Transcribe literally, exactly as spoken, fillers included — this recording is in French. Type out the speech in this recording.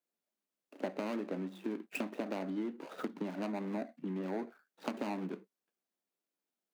La parole est à Monsieur Jean-Pierre Barbier, pour soutenir l'amendement numéro cent quarante-deux.